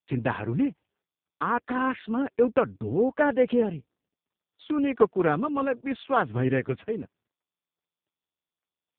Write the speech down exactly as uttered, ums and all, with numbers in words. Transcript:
चिन्ताहरूले आकाशमा एउटा ढोका देखे अरे। सुनेको कुरामा मलाई विश्वास भइरहेको छैन।